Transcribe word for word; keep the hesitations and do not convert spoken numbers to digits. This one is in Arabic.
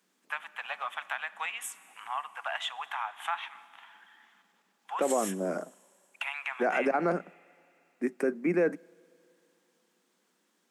ده في التلاجة وقفلت عليها كويس، والنهارده بقى شويتها على الفحم. بص طبعا كان جمدان. دي عامله دي التتبيله دي